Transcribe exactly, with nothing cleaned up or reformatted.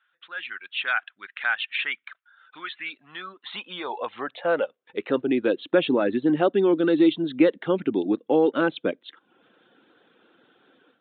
Pleasure to chat with Kash Shaikh, who is the new C E O of Vertana, a company that specializes in helping organizations get comfortable with all aspects